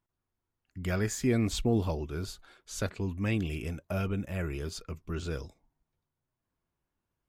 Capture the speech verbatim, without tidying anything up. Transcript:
Galician smallholders settled mainly in urban areas of Brazil.